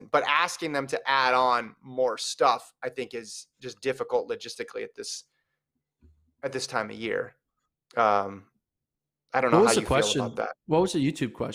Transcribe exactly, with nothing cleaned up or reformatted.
but asking them to add on more stuff, I think, is just difficult logistically at this at this time of year. Um, I don't know how you feel about that. What was the YouTube question?